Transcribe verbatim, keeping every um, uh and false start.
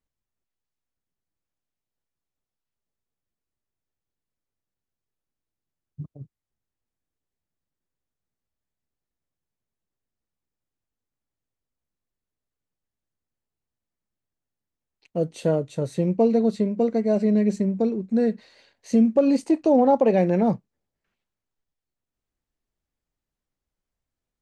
अच्छा अच्छा, सिंपल देखो, सिंपल का क्या सीन है कि सिंपल उतने सिंपलिस्टिक तो होना पड़ेगा इन्हें ना।